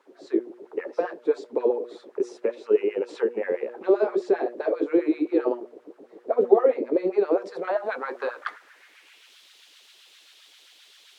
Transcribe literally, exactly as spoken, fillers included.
soon. Yes. But that just bollocks. Especially in a certain area. No, that was sad. That was really, you know, that was worrying. I mean, you know, that's his manhood right there.